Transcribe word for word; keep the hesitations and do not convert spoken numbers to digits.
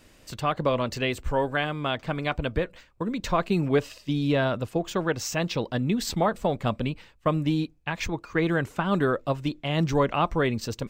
To talk about on today's program, uh, coming up in a bit, we're going to be talking with the uh, the folks over at Essential, a new smartphone company from the actual creator and founder of the Android operating system,